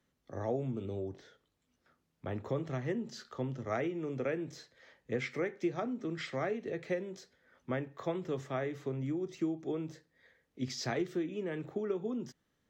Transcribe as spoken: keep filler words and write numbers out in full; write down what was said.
Raumnot. Mein Kontrahent kommt rein und rennt. Er streckt die Hand und schreit, er kennt mein Konterfei von YouTube und ich sei für ihn ein cooler Hund.